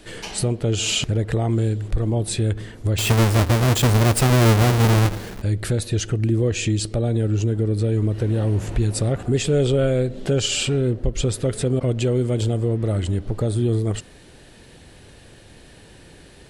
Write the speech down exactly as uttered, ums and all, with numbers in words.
Są też reklamy, promocje właściwie zachowawcze, zwracane uwagi na kwestie szkodliwości spalania różnego rodzaju materiałów w piecach. Myślę, że też poprzez to chcemy oddziaływać na wyobraźnię, pokazując na przykład